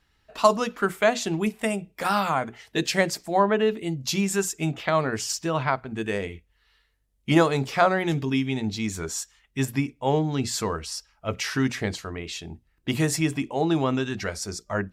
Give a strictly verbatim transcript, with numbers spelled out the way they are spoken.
public profession, we thank God that transformative in Jesus encounters still happen today. You know, encountering and believing in Jesus is the only source of true transformation because he is the only one that addresses our